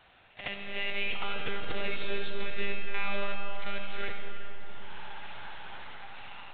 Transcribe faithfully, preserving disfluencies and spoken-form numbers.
and many other places within our country.